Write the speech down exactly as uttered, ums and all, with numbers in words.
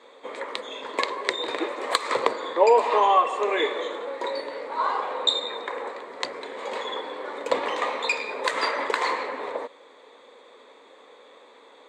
Doha Sri.